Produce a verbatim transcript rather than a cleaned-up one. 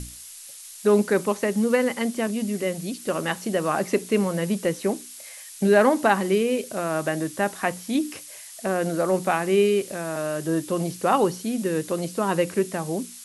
Donc, pour cette nouvelle interview du lundi, je te remercie d'avoir accepté mon invitation. Nous allons parler euh, ben, de ta pratique, euh, nous allons parler euh, de ton histoire aussi, de ton histoire avec le tarot.